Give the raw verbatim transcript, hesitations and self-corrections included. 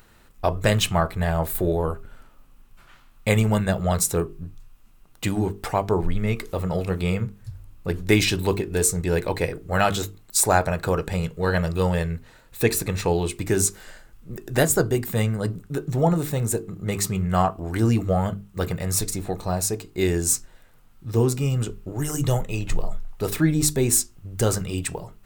a benchmark now for anyone that wants to do a proper remake of an older game. Like, they should look at this and be like, okay, we're not just slapping a coat of paint. We're going to go in, fix the controllers, because that's the big thing. Like, the, one of the things that makes me not really want, like, an N sixty-four classic is those games really don't age well. The three D space doesn't age well.